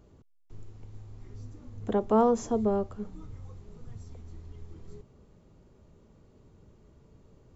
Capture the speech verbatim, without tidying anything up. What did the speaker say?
пропала собака